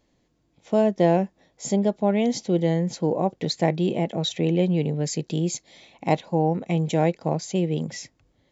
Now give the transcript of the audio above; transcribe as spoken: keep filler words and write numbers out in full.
further Singaporean students who opt to study at Australian universities at home enjoy cost savings